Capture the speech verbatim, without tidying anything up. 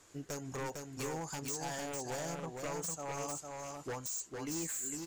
Brook, New Hampshire, where flowers once lived.